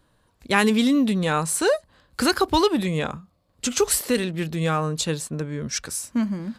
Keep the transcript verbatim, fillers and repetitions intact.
Yani Will'in dünyası kıza kapalı bir dünya. Çünkü çok steril bir dünyanın içerisinde büyümüş kız. Hı hı.